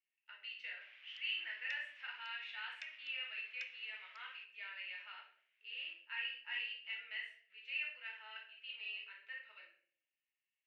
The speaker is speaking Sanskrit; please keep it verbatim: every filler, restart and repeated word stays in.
अपि च श्रीनगरस्थः शासकीयवैद्यकीयमहाविद्यालयः ए ऐ ऐ एम् एस् विजयपुरः इति मे अन्तर्भवन्ति।